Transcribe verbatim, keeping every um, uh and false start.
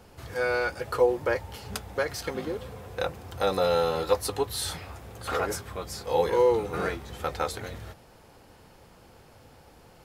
Uh, a cold back bags can be good. Yeah, and uh, Ratzeputs. Ratzeputs. Oh yeah, oh, great, fantastic. Great.